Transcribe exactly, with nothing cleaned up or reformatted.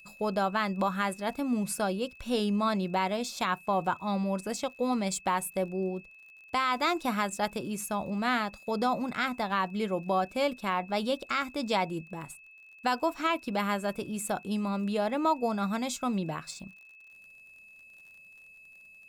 خداوند با حضرت موسی یک پیمانی برای شفا و آمرزش قومش بسته بود، بعدن که حضرت عیسی اومد خدا اون عهد قبلی رو باطل کرد و یک عهد جدید بست و گفت هر کی به حضرت عیسی ایمان بیاره ما گناهانش رو میبخشیم.